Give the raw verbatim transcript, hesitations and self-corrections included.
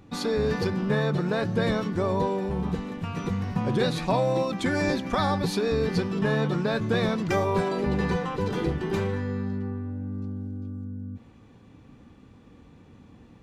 And never let them go. Just hold to his promises and never let them go.